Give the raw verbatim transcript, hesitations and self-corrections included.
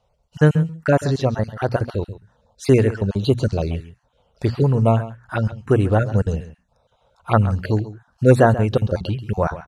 नों गाज्रि जानाय आदारखौ जे रोखोमै जोथोन लायो बेखौ नुना आं बोरैबा मोनो। आं नोंखौ मोजाङै दं बायदि नुवा।